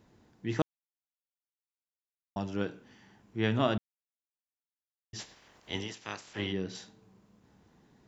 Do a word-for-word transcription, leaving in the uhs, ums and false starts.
because moderate, we have not in these past three years.